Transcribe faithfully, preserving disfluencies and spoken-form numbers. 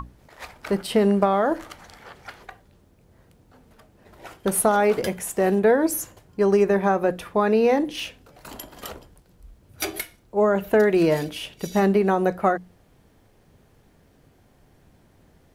the chin bar, the side extenders. You'll either have a twenty inch or a thirty inch, depending on the cart.